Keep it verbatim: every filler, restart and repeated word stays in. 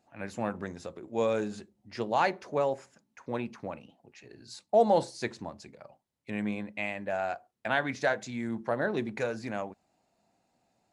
and I just wanted to bring this up. It was July twelfth, twenty twenty, which is almost six months ago. You know what I mean? And uh, and I reached out to you primarily because, you know,